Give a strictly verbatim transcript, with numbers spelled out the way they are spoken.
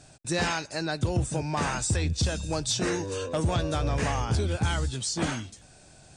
down and I go for mine. Say check one, two, I run down the line. To the average M C,